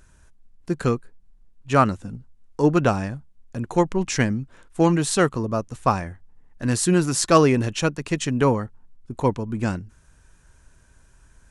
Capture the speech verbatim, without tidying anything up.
The cook, Jonathan, Obadiah, and Corporal Trim formed a circle about the fire, and as soon as the scullion had shut the kitchen door, the corporal begun.